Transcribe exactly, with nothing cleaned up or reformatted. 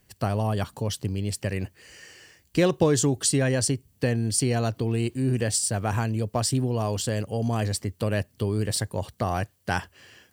tai laajahkosti ministerin kelpoisuuksia ja sitten siellä tuli yhdessä vähän jopa sivulauseen omaisesti todettu yhdessä kohtaa, että